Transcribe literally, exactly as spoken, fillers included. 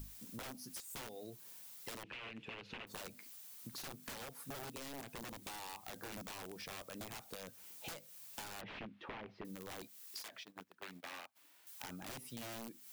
once it's full, it'll go into a sort of like some golf mini game, like a little bar, a green bar will show up, and you have to hit uh, shoot twice in the right section of the green bar. Um, and if you